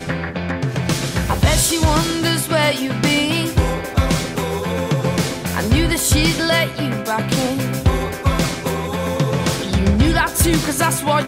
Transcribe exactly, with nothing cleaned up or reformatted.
I bet she wonders where you've been. I knew that she'd let you back in. You knew that too, cause that's what